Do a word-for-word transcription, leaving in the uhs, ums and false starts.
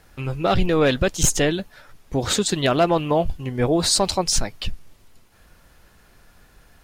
Madame Marie-Noëlle Battistel, pour soutenir l'amendement numéro cent trente-cinq.